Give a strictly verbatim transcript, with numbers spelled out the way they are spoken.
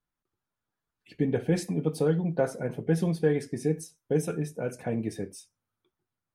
Ich bin der festen Überzeugung, dass ein verbesserungsfähiges Gesetz besser ist als kein Gesetz.